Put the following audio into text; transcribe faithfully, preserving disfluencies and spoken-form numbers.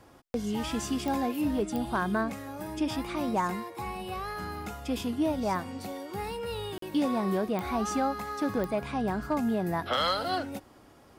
鱼是吸收了日月精华吗？这是太阳，这是月亮。月亮有点害羞，就躲在太阳后面了。